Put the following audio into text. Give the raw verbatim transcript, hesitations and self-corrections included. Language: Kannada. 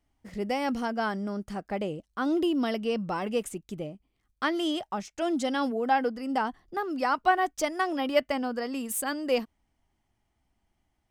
ಹೃದಯಭಾಗ ಅನ್ನೋಂಥ ಕಡೆ ಅಂಗ್ಡಿ ಮಳಿಗೆ ಬಾಡ್ಗೆಗ್ ಸಿಕ್ಕಿದೆ. ಅಲ್ಲಿ ಅಷ್ಟೊಂದ್ ಜನ ಓಡಾಡೋದ್ರಿಂದ ನಮ್ ವ್ಯಾಪಾರ ಚೆನ್ನಾಗ್ ನಡ್ಯತ್ತೆ ಅನ್ನೋದ್ರಲ್ಲಿ ಸಂದೇಹ